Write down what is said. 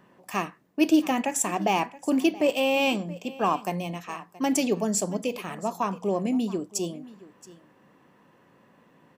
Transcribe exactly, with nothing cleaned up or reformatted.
ค่ะวิธีการรักษาแบบคุณคิดไปเองที่ปลอบกันเนี่ยนะคะมันจะอยู่บนสมมติฐานว่าความกลัวไม่มีอยู่จริง